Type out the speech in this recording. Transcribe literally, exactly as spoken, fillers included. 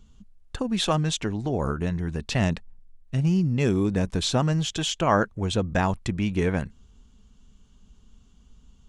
Toby saw Mister Lord enter the tent, and he knew that the summons to start was about to be given.